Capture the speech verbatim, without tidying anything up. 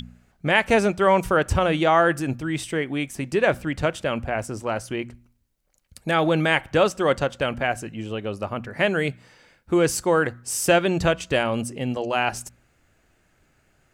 Mac hasn't thrown for a ton of yards in three straight weeks. He did have three touchdown passes last week. Now, when Mac does throw a touchdown pass, it usually goes to Hunter Henry, who has scored seven touchdowns in the last